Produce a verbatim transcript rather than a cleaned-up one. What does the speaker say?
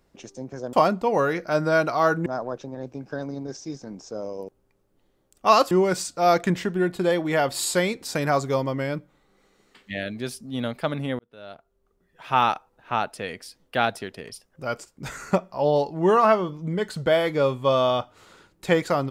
interesting because I'm fine. Don't worry. And then our not watching anything currently in this season, so. Oh, that's newest uh, contributor today. We have Saint. Saint, how's it going, my man? Yeah, and just you know, coming here with the hot, hot takes, god tier taste. That's all. We're gonna have a mixed bag of uh, takes on